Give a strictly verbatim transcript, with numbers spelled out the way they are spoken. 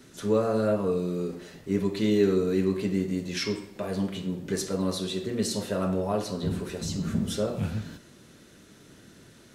Histoire, euh, évoquer, euh, évoquer des, des, des choses, par exemple, qui ne nous plaisent pas dans la société, mais sans faire la morale, sans dire qu'il faut faire ci ou faut ça. Mmh.